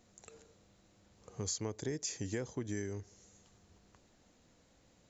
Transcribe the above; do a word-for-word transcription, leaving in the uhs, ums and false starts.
смотреть я худею